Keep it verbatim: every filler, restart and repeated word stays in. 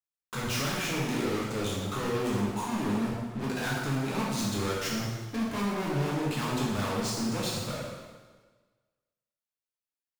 Contraction of the Earth as it curls or cooling would act in the opposite direction, and probably more than counterbalance the dust effect.